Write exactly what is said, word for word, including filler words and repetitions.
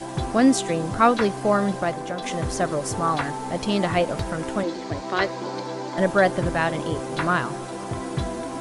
One stream, probably formed by the junction of several smaller, attained a height of from twenty to twenty-five feet and a breadth of about an eight-foot mile.